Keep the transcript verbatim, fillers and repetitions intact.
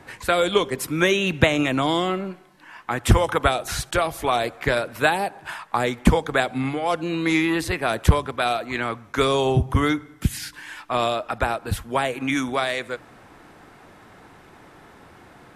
So look, it's me banging on. I talk about stuff like uh, that. I talk about modern music. I talk about, you know, girl groups, uh, about this way, new wave of